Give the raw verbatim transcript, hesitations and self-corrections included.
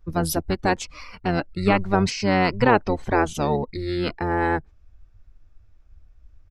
was zapytać, jak wam się gra tą frazą i